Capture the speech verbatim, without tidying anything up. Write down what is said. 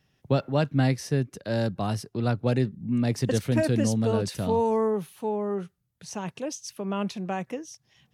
What what makes it uh, bus- like what it makes it it's different to a normal hotel? For for cyclists, for mountain bikers.